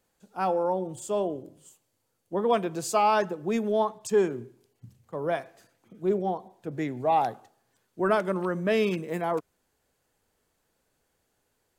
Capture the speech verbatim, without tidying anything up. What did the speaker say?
our own souls. We're going to decide that we want to correct. We want to be right. We're not going to remain in our